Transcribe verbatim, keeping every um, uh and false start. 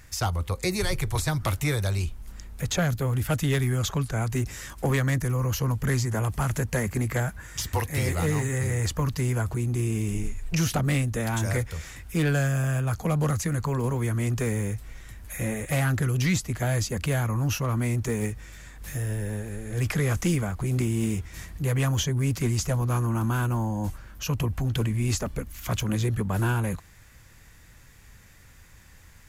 sabato, e direi che possiamo partire da lì. E certo, difatti ieri vi ho ascoltati, ovviamente loro sono presi dalla parte tecnica sportiva, e, no? e sportiva, quindi giustamente anche certo. il, la collaborazione con loro ovviamente è, è anche logistica, eh, sia chiaro, non solamente eh, ricreativa, quindi li abbiamo seguiti e gli stiamo dando una mano sotto il punto di vista, per, faccio un esempio banale,